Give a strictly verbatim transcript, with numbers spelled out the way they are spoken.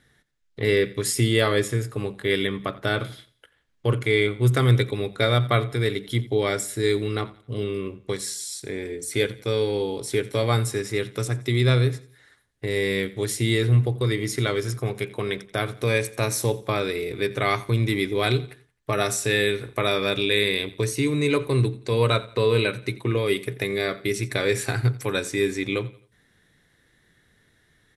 Eh, pues sí, a veces como que el empatar, porque justamente como cada parte del equipo hace una, un, pues eh, cierto, cierto avance, ciertas actividades, eh, pues sí es un poco difícil a veces como que conectar toda esta sopa de, de trabajo individual para hacer, para darle, pues sí, un hilo conductor a todo el artículo y que tenga pies y cabeza, por así decirlo.